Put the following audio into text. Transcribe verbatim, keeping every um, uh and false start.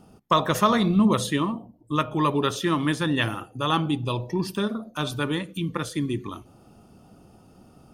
Pel que fa a la innovació, la col·laboració més enllà de l'àmbit del clúster esdevé imprescindible.